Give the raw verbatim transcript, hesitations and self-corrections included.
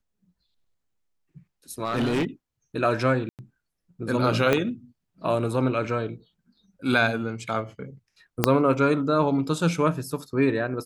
تسمع عنها؟ الايه؟ الاجايل. نظام ال- الاجايل؟ اه نظام الاجايل. لا، لا، مش عارف ايه. نظام الاجايل ده هو منتشر شويه في السوفت وير يعني، بس